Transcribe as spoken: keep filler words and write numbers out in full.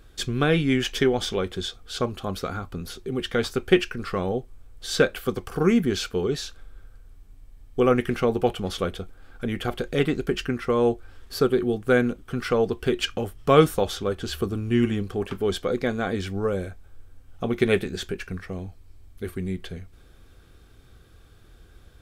This may use two oscillators. Sometimes that happens, in which case the pitch control set for the previous voice will only control the bottom oscillator, and you'd have to edit the pitch control so that it will then control the pitch of both oscillators for the newly imported voice. But again, that is rare, and we can edit this pitch control if we need to.